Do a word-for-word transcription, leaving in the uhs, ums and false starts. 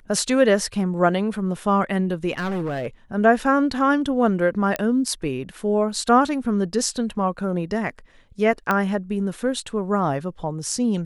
A stewardess came running from the far end of the alleyway, and I found time to wonder at my own speed, for, starting from the distant Marconi deck, yet I had been the first to arrive upon the scene.